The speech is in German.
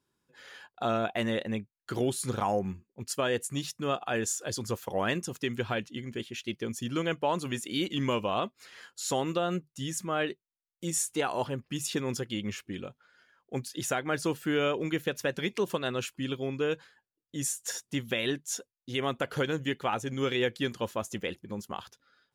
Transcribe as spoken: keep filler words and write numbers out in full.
äh, eine, einen großen Raum. Und zwar jetzt nicht nur als, als unser Freund, auf dem wir halt irgendwelche Städte und Siedlungen bauen, so wie es eh immer war, sondern diesmal ist der auch ein bisschen unser Gegenspieler. Und ich sag mal so, für ungefähr zwei Drittel von einer Spielrunde ist die Welt jemand, da können wir quasi nur reagieren drauf, was die Welt mit uns macht.